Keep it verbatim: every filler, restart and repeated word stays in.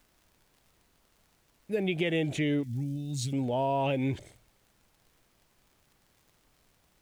Then you get into rules and law and